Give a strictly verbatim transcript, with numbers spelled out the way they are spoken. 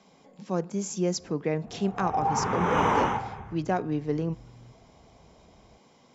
for this year's programme came out of his own pocket without revealing